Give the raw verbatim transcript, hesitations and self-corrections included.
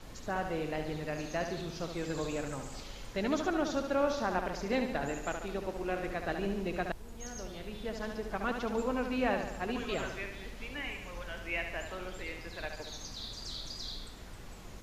de la Generalitat y sus socios de gobierno. Tenemos con nosotros a la presidenta del Partido Popular de, Catalín, de Cataluña, doña Alicia Sánchez Camacho. Muy buenos días, Alicia. Muy buenos días, Cristina, y muy buenos días a todos los oyentes de la COP.